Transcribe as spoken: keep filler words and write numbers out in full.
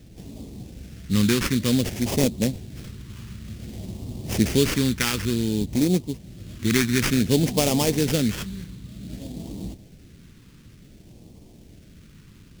Não deu sintomas suficientes, né? Se fosse um caso clínico, teria que dizer assim, vamos para mais exames.